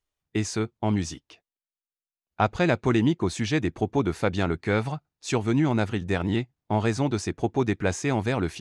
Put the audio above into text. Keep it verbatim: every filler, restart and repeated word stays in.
Et ce, en musique. Après la polémique au sujet des propos de Fabien Lecoeuvre, survenue en avril dernier, en raison de ses propos déplacés envers le